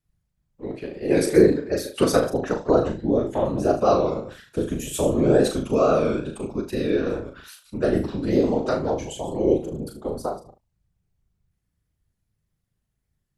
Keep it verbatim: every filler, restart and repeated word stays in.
Ok. Et est-ce que, est-ce que toi, ça te procure quoi, du coup, euh, enfin, mis à part euh, le fait que tu te sens mieux, est-ce que toi, euh, de ton côté, euh, d'aller courir mentalement, tu te sens mieux, des trucs comme ça?